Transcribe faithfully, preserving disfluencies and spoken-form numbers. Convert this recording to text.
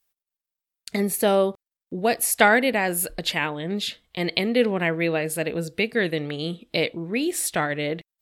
And so what started as a challenge and ended when I realized that it was bigger than me, it restarted